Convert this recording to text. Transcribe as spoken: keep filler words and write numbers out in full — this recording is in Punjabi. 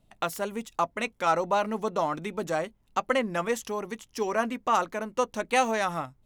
ਅਸਲ ਵਿੱਚ ਆਪਣੇ ਕਾਰੋਬਾਰ ਨੂੰ ਵਧਾਉਣ ਦੀ ਬਜਾਏ ਆਪਣੇ ਨਵੇਂ ਸਟੋਰ ਵਿੱਚ ਚੋਰਾਂ ਦੀ ਭਾਲ ਕਰਨ ਤੋਂ ਥੱਕਿਆ ਹੋਇਆ ਹਾਂ।